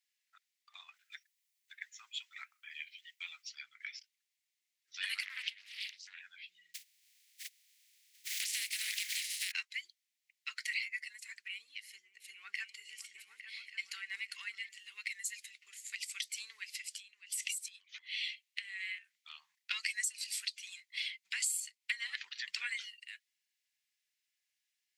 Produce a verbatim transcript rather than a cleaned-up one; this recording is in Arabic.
آه، لك لكن سامسونج لأ، هي في بالانس هنا بيحصل زي أنا ما كان عاجبني زي هنا في بس أنا كان عاجبني في أبل أكتر حاجة كانت عجباني في ال... في الواجهة بتاعت التليفون الدايناميك ايلاند اللي هو كان نازل في البور في الفورتين والفيفتين والسكستين. اه اه كان نازل في الفورتين، بس أنا طبعا ال...